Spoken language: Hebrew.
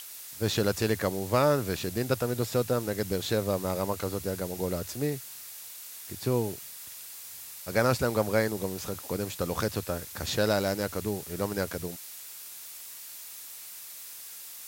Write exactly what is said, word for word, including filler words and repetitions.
ושל אצילי כמובן, ושדינדה תמיד עושה אותם, נגד באר שבע, מהרמה כזאת היה גם הגול העצמי. קיצור, הגנה שלהם גם ראינו, גם במשחק קודם שאתה לוחץ אותה, קשה לה להניע כדור, היא לא מניעה כדור.